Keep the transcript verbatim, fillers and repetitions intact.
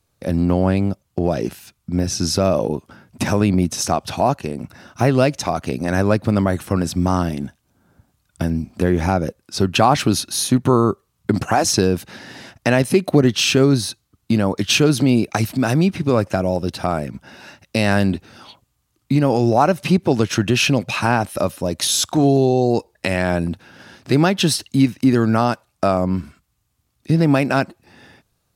annoying wife, Miss Zoe, telling me to stop talking. I like talking, and I like when the microphone is mine. And there you have it. So Josh was super impressive. And I think what it shows, you know, it shows me, I, I meet people like that all the time. And, you know, a lot of people, the traditional path of like school, and they might just e- either not, um, they might not